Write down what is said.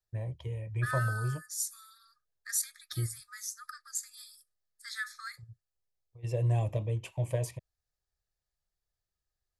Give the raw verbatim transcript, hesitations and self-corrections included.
né? Que é bem famoso. Ah, sim. Eu sempre Que, quis ir, mas nunca consegui ir. Você já foi? pois é, não, também te confesso que